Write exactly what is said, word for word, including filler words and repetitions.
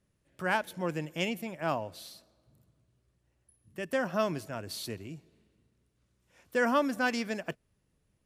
perhaps more than anything else, that their home is not a city. Their home is not even a